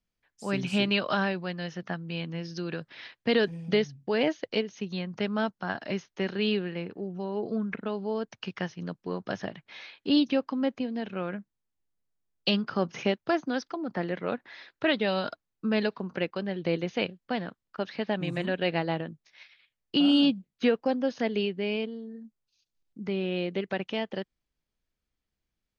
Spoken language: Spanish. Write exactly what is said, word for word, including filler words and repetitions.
O el Sí, sí. genio, ay, bueno, ese también es duro. Pero Eh, después, el siguiente mapa es terrible. Hubo un robot que casi no pudo pasar. Y yo cometí un error en Cuphead, pues no es como tal error, pero yo me lo compré con el D L C. Bueno, Cuphead a mí me lo ujú. regalaron. Ah, Y yo cuando salí del, de, del parque de atracciones,